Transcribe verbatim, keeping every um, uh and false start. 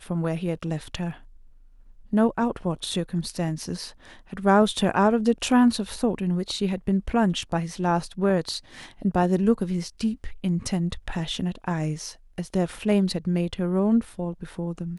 from where he had left her. No outward circumstances had roused her out of the trance of thought in which she had been plunged by his last words, and by the look of his deep, intent, passionate eyes, as their flames had made her own fall before them.